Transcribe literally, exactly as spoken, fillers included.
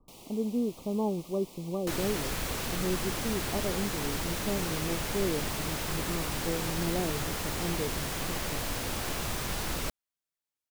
And indeed Clement was wasting away daily, and he had received other injuries internally more serious than he had had during the melee which had ended in his capture.